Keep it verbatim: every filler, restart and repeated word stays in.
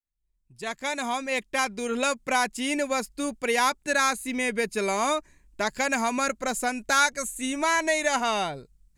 जखन हम एकटा दुर्लभ प्राचीन वस्तु पर्याप्त राशिमे बेचलहुँ तखन हमर प्रसन्नताक सीमा नहि रहल।